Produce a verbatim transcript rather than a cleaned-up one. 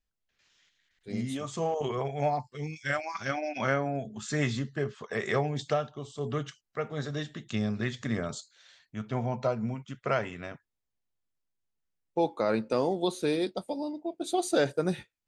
Sim, E eu sim. sou é uma, é uma, é um, é um, o Sergipe é, é um estado que eu sou doido para conhecer desde pequeno, desde criança. E eu tenho vontade muito de ir para aí, né? Pô, cara, então você tá falando com a pessoa certa, né?